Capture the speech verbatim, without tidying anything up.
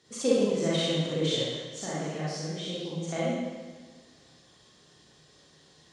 taking possession of the bishop, sighed the councillor, shaking his head.